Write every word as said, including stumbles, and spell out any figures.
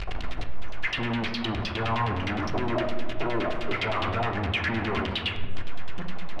Fils et ferme, du haut, haut, jardin des Tuileries.